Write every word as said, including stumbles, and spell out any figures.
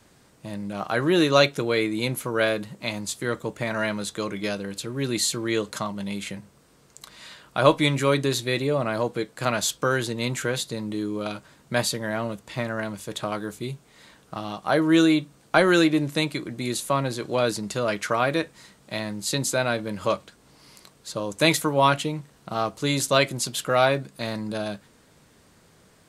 And uh, I really like the way the infrared and spherical panoramas go together. It's a really surreal combination. I hope you enjoyed this video, and I hope it kind of spurs an interest into uh, messing around with panorama photography. Uh, I really, I really didn't think it would be as fun as it was until I tried it, and since then I've been hooked. So thanks for watching. Uh, please like and subscribe, and uh,